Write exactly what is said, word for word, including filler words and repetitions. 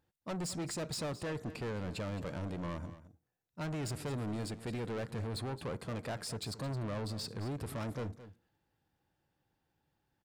On this week's episode, Derek and Kieran are joined by Andy Morahan. Andy is a film and music video director who has worked with iconic acts such as Guns N' Roses, Aretha Franklin,